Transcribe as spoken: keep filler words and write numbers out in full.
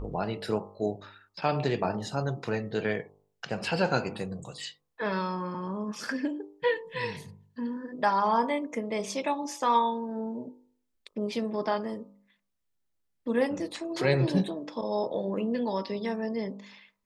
많이 들었고 사람들이 많이 사는 브랜드를 그냥 찾아가게 되는 거지. 어, 음, 아, 나는 근데 실용성 중심보다는 브랜드 음. 충성도도 브랜드? 좀 더, 어, 있는 것 같아. 왜냐면은